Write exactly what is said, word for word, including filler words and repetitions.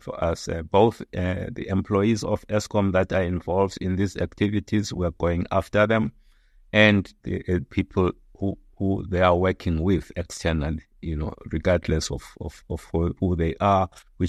for us. Uh, both uh, the employees of Eskom that are involved in these activities, we're going after them, and the uh, people who, who they are working with externally, you know, regardless of, of, of who, who they are, which